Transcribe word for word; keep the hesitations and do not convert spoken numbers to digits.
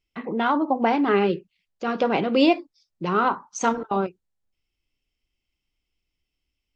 cũng nói với con bé này, cho cho mẹ nó biết. Đó, xong rồi